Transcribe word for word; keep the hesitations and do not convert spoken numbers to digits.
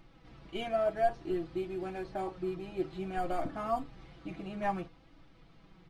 Email address is b b windows help b b at gmail dot com. You can email me